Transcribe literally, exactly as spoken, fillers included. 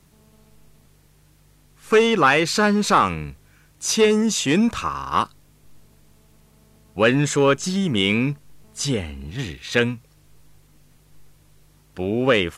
飞来山上千寻塔，闻说鸡鸣见日升。不为